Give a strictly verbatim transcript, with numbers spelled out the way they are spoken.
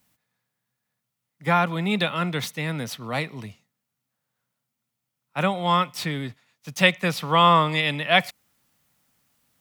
God, we need to understand this rightly. I don't want to, to take this wrong and ex-